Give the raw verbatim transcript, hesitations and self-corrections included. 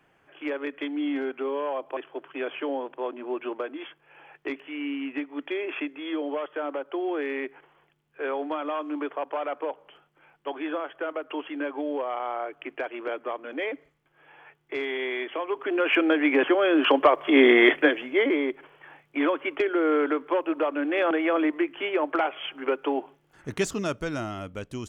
qui avait été mis dehors par expropriation au niveau d'urbanisme et qui, dégoûté, s'est dit on va acheter un bateau et euh, au moins là on ne nous mettra pas à la porte. Donc ils ont acheté un bateau Synago à, qui est arrivé à Douarnenez et sans aucune notion de navigation, ils sont partis naviguer et ils ont quitté le, le port de Douarnenez en ayant les béquilles en place du bateau. Et qu'est-ce qu'on appelle un bateau